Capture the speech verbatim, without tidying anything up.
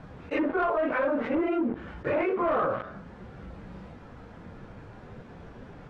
It felt like I was hitting paper.